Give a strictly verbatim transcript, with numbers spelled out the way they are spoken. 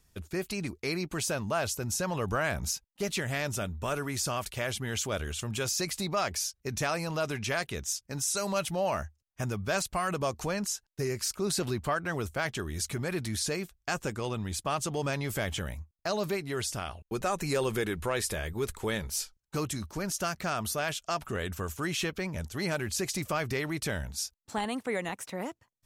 at fifty to eighty percent less than similar brands. Get your hands on buttery soft cashmere sweaters from just sixty bucks, Italian leather jackets, and so much more. And the best part about Quince, they exclusively partner with factories committed to safe, ethical, and responsible manufacturing. Elevate your style without the elevated price tag with Quince. Go to quince.com slash upgrade for free shipping and three sixty-five day returns. Planning for your next trip?